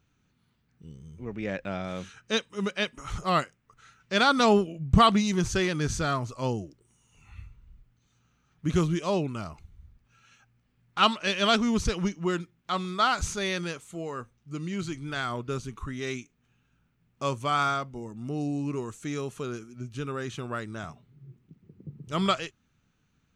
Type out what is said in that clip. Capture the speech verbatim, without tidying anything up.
Mm-hmm. Where we at? Uh, and, and, all right. And I know probably even saying this sounds old because we old now. I'm and like we were saying, we, we're. I'm not saying that for the music now doesn't create a vibe or mood or feel for the, the generation right now. I'm not. It,